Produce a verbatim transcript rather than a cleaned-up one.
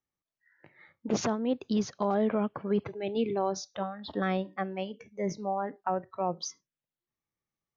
The summit is all rock with many loose stones lying amid the small outcrops.